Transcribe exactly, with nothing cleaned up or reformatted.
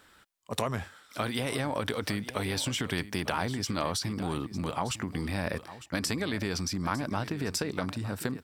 og drømme. Og ja, ja og, det, og, det, og jeg synes jo, det, det er dejligt sådan, også hen mod, mod afslutningen her, at man tænker lidt her, sådan sige, mange, meget af det, vi har talt om, de her fem